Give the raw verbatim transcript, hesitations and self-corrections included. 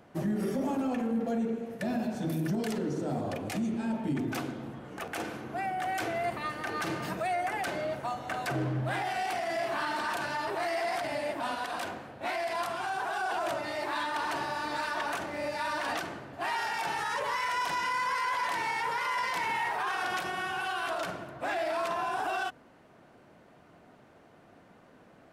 Come on out, everybody, dance and enjoy yourselves. Be happy.